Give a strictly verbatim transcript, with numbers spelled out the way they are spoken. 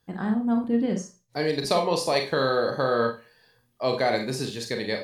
And I don't know what it is. I mean, it's almost like her, her, oh God, and this is just going to get